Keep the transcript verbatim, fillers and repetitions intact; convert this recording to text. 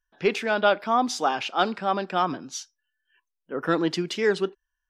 patreon.com slash uncommoncommons. There are currently two tiers with